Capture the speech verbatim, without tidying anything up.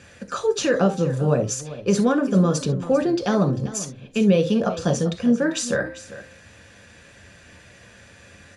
The culture of the voice is one of the most important elements in making a pleasant converser.